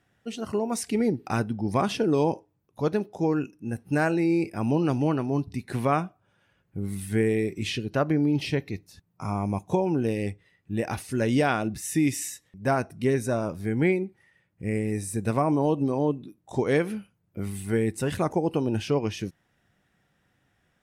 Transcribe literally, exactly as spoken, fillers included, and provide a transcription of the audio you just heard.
שאנחנו לא מסכימים. התגובה שלו, קודם כל, נתנה לי המון המון המון תקווה, והשרתה במין שקט. המקום לאפליה על בסיס דת, גזע ומין, זה דבר מאוד מאוד כואב, וצריך לעקור אותו מן השורש.